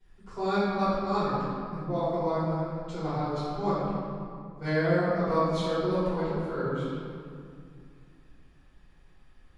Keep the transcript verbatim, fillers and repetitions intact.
Climb up on it and walk along the, to the highest point. There, above the circle of pointed firs,